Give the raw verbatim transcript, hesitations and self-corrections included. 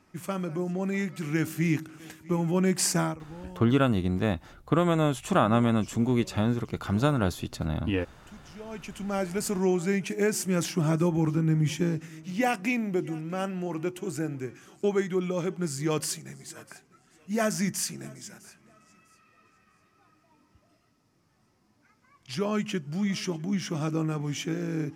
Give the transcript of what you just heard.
میفهمه به عنوان یک رفیق به عنوان یک سرباز 돌리란 얘기인데 그러면은 수출 안 하면은 중국이 자연스럽게 감산을 할 수 있잖아요. 예. که تو مجلس روزه‌ای که اسمی از شهدا برده نمیشه یقین بدون من مرده تو زنده عبیدالله ابن زیاد سینه میزده یزید سینه میزده جایی که بوی شه بوی شهدا نباشه